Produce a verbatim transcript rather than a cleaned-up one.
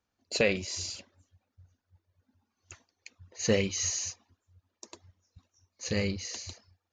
seis, seis, seis,